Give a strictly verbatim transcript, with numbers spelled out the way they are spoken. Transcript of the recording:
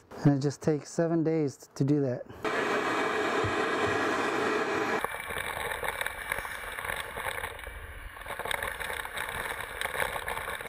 And it just takes seven days to do that.